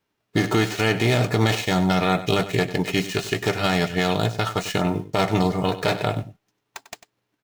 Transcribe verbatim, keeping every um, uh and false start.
Bydd gweithredu argymellion ar adolygiad yn ceisio sicrhau y rheolaeth achosion barnwrol gadarn